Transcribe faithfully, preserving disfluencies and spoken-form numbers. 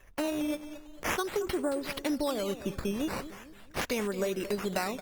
Um, something to roast and boil, if you please, stammered Lady Isabel.